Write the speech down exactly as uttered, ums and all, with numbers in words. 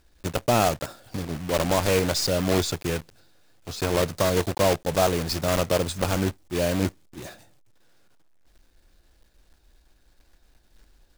siitä päältä, niin kuin varmaan heinässä ja muissakin, että jos siihen laitetaan joku kauppa väliin, niin sitä aina tarvitsisi vähän nyppiä ja nyppiä.